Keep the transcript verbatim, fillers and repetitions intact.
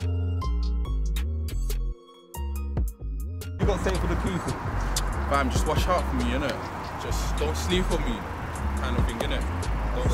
You got to say for the people. Fam, just watch out for me, innit? Just don't sleep on me, kind of thing, innit?